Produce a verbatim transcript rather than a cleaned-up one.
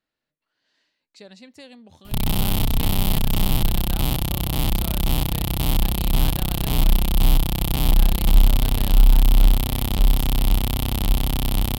כשאנשים צעירים בוחרים מקצוע, איזה בן אדם בוחר במקצוע הזה, והאם האדם הזה הוא אני. התהליך הזה עובד לרעת בנות במקצועות הסטטיסטיים.